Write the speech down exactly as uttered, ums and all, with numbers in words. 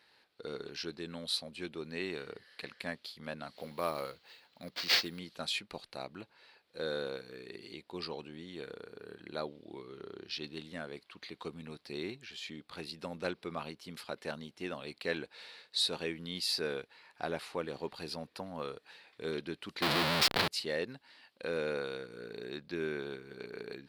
euh, je dénonce en Dieudonné euh, quelqu'un qui mène un combat euh, antisémite insupportable, euh, et qu'aujourd'hui, euh, là où euh, j'ai des liens avec toutes les communautés, je suis président d'Alpes-Maritimes Fraternité, dans lesquelles se réunissent euh, à la fois les représentants euh, euh, de toutes les églises chrétiennes, euh, de,